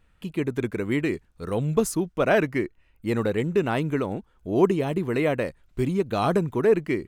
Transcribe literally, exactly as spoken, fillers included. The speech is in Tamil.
வாடகைக்கு எடுத்திருக்கிற வீடு ரொம்ப சூப்பரா இருக்கு. என்னோட ரெண்டு நாய்ங்களும் ஓடி ஆடி விளையாட பெரிய கார்டன் கூட இருக்கு.